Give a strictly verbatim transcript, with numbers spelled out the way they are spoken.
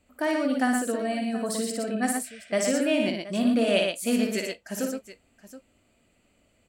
介護に関するお悩みを募集しております。ラジオネーム、年齢、性別、家族